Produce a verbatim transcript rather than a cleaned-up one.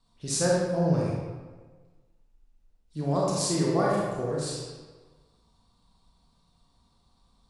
He said only, "You want to see your wife, of course."